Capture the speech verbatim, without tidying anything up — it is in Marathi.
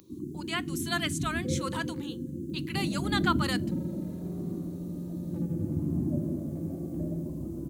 उद्या दुसरं रेस्टॉरंट शोधा तुम्ही. इकडे येऊ नका परत.